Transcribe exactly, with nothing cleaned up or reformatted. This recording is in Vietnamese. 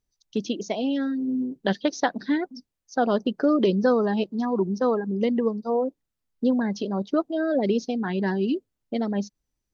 thì chị sẽ ờ, đặt khách sạn khác, sau đó thì cứ đến giờ là hẹn nhau đúng giờ là mình lên đường thôi. Nhưng mà chị nói trước nhá là đi xe máy đấy, nên là mày